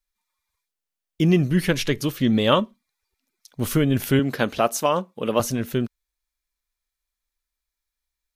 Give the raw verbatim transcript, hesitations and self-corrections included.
in den Büchern steckt so viel mehr, wofür in den Filmen kein Platz war oder was in den Filmen